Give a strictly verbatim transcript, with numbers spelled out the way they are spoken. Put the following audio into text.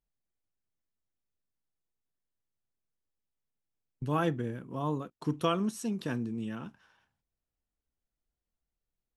Vay be, valla kurtarmışsın kendini ya.